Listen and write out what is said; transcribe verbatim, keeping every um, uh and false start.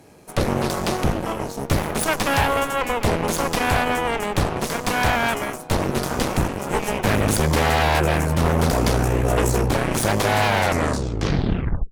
Satanas.